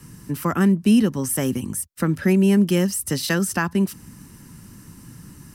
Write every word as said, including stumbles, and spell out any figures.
For unbeatable savings, from premium gifts to show-stopping